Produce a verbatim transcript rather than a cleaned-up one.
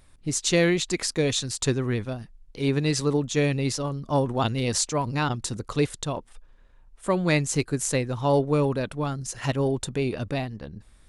His cherished excursions to the river, even his little journeys on Old One Ear's strong arm to the cliff top, from whence he could see the whole world at once, had all to be abandoned.